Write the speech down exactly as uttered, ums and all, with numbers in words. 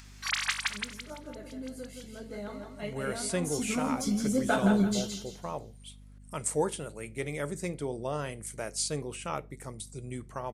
where a single shot could resolve multiple problems. Unfortunately, getting everything to align for that single shot becomes the new problem.